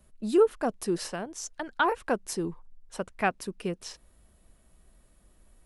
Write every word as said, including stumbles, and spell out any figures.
You've got two sons, and I've got two, said Cat to Kit.